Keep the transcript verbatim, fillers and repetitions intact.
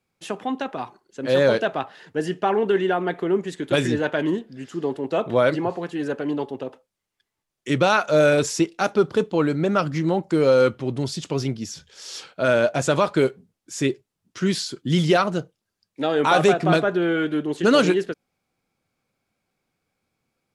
surprend de ta part. Ça me surprend ouais. de ta part. Vas-y, parlons de Lillard McCollum, puisque toi, Vas-y. tu les as pas mis du tout dans ton top. Ouais. Dis-moi pourquoi tu les as pas mis dans ton top. Eh bien, euh, c'est à peu près pour le même argument que euh, pour Doncic Porzingis. Euh, à savoir que c'est plus Lillard. Non, mais on parle, avec pas, parle ma... pas de, de Doncic Porzingis. Je... Parce...